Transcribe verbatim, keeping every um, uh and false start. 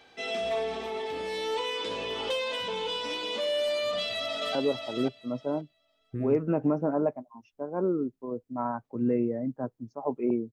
خدوا خلفت مثلا، مم. وابنك مثلا قال لك انا هشتغل في- مع الكليه، انت هتنصحه بايه؟